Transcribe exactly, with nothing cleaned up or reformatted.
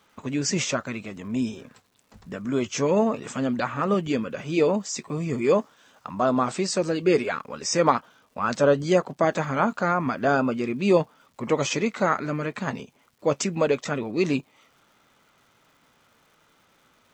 kujihusisha katika jamii. W H O ilifanya mdahalo juu ya mada hiyo siku hiyo hiyo, ambayo maafisa wa Liberia walisema wanatarajia kupata haraka madawa ya majaribio kutoka shirika la Marekani kuwatibu madaktari wawili